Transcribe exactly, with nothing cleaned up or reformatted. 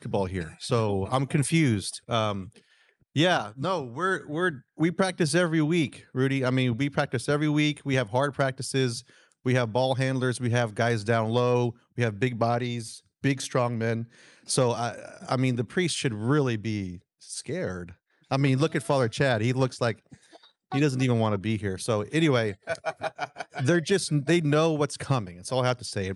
basketball here, so I'm confused. Um, yeah, no, we're we're we practice every week, Rudy. I mean, we practice every week. We have hard practices. We have ball handlers. We have guys down low. We have big bodies, big strong men. So I, I mean, the priest should really be scared. I mean, look at Father Chad. He looks like he doesn't even want to be here. So anyway, they're just, they know what's coming. That's all I have to say.